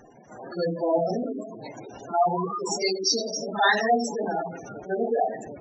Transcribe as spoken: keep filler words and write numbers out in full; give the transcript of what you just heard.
Good morning. Um, the state chiefs and finance, uh,